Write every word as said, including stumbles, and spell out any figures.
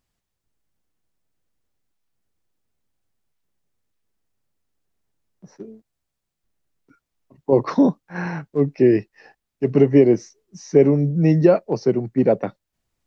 Sí, un poco. Ok. ¿Qué prefieres? ¿Ser un ninja o ser un pirata?